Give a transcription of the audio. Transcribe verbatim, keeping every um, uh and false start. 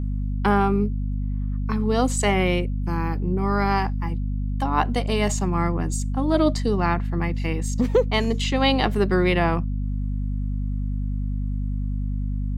Um, I will say that, Nora, I thought the A S M R was a little too loud for my taste, and the chewing of the burrito